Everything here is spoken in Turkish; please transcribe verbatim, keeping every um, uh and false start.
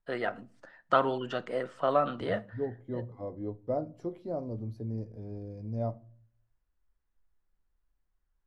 E, yani dar olacak ev falan diye. Yok E, yok abi yok. Ben çok iyi anladım seni, e, ne yap